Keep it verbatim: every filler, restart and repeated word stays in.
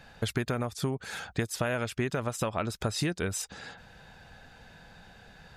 später noch zu. Jetzt zwei Jahre später, was da auch alles passiert ist.